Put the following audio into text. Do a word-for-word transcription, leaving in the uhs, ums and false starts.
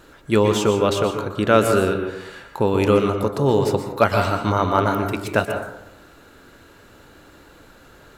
要所場所限らずこういろんなことをそこからまあ学んできた